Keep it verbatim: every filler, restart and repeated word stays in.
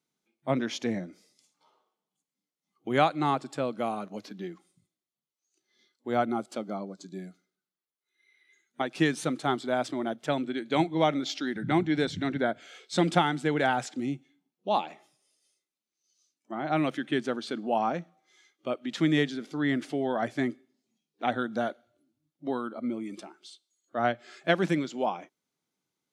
understand. We ought not to tell God what to do. We ought not to tell God what to do. My kids sometimes would ask me when I'd tell them to do, don't go out in the street, or don't do this, or don't do that. Sometimes they would ask me, why? Right? I don't know if your kids ever said why, but between the ages of three and four, I think I heard that word a million times, right? Everything was why.